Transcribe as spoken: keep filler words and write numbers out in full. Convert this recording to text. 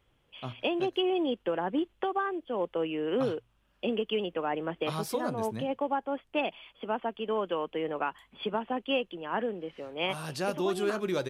演劇ユニットラビット番長という演劇ユニットがありまして、こちらの稽古場として柴崎道場というのが柴崎駅にあるんですよね。あ、じゃあ道場破りはで